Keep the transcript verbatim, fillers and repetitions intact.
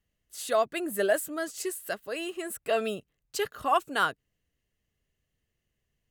Shopping ضلعس منٛز چھ صفٲیی ہنٛز کمی چھےٚ خوفناک۔